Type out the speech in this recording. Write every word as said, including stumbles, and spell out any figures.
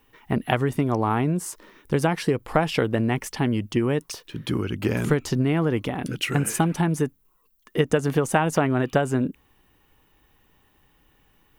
and everything aligns, there's actually a pressure the next time you do it. To do it again. For it to nail it again. That's right. And sometimes it, it doesn't feel satisfying when it doesn't.